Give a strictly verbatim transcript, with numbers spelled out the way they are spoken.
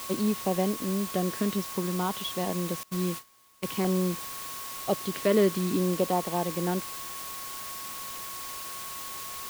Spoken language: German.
K I verwenden, dann könnte es problematisch werden, dass sie erkennen, ob die Quelle, die ihnen da gerade genannt